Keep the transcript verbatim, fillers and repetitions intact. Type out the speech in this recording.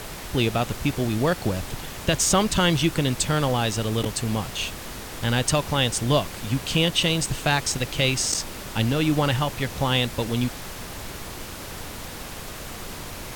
about the people we work with, that sometimes you can internalize it a little too much. And I tell clients, look, you can't change the facts of the case. I know you want to help your client, but when you